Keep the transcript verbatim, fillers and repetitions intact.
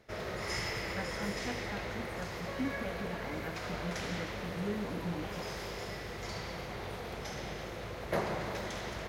Das Konzept hat setzt auf die vielfältige Einsatzgebiete in der zivilen und Militär.